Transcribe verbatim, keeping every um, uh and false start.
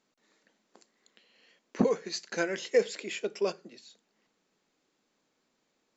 поезд королевский шотландец